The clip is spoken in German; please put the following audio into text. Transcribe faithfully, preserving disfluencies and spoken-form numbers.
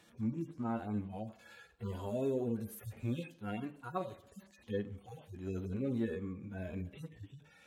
nicht mal ein Wort der Reue und des Verknirschtseins, aber ich festgestellt im Laufe dieser Sendung hier im, äh, im